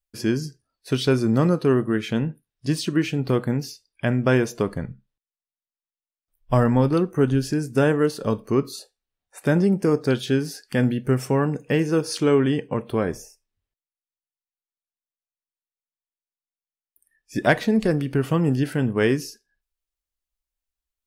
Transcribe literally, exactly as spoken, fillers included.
such as the non-autoregression, distribution tokens, and bias token. Our model produces diverse outputs. Standing toe touches can be performed either slowly or twice. The action can be performed in different ways.